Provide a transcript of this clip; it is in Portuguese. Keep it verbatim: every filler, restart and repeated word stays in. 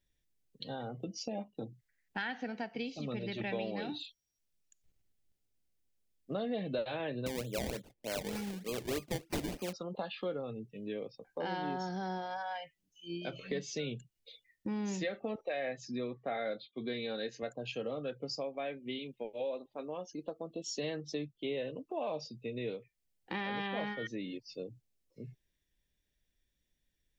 Ah, tudo certo. Ah, você não tá triste de Semana perder de pra mim, bom não? hoje. Na verdade, na verdade, cara, Hum. eu, eu tô feliz que você não tá chorando, entendeu? Só por causa disso. Ah, É porque entendi. assim, se Hum. acontece de eu estar, tipo, ganhando, aí você vai estar chorando, aí o pessoal vai vir em volta, fala, nossa, o que tá acontecendo, não sei o quê. Eu não posso, entendeu? Eu não posso Ah, fazer isso.